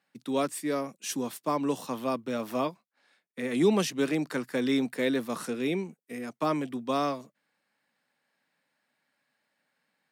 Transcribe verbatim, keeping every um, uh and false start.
סיטואציה שהוא אף פעם לא חווה בעבר. היו משברים כלכליים כאלה ואחרים, הפעם מדובר